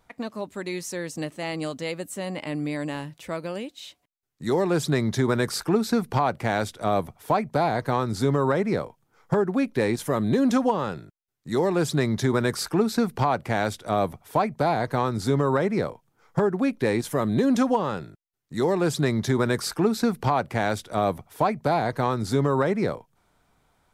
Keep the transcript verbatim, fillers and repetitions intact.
Technical producers Nathaniel Davidson and Mirna Trogalich. You're listening to an exclusive podcast of Fight Back on Zoomer Radio. Heard weekdays from noon to one. You're listening to an exclusive podcast of Fight Back on Zoomer Radio. Heard weekdays from noon to one. You're listening to an exclusive podcast of Fight Back on Zoomer Radio.